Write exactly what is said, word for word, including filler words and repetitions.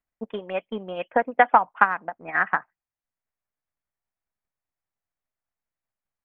กี่เมตรกี่เมตรเพื่อที่จะสอบผ่านแบบเนี้ยค่ะ